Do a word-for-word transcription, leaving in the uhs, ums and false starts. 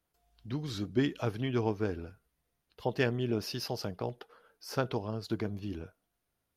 douze B avenue de Revel, trente et un mille six cent cinquante Saint-Orens-de-Gameville